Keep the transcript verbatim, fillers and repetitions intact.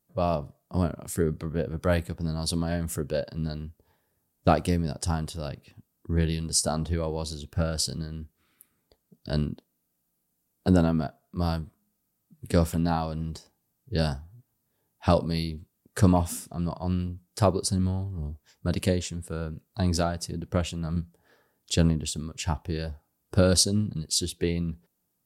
well, I went through a bit of a breakup, and then I was on my own for a bit, and then that gave me that time to like really understand who I was as a person, and and and then I met my girlfriend now, and yeah, helped me come off. I'm not on tablets anymore or medication for anxiety or depression. I'm generally just a much happier person, and it's just been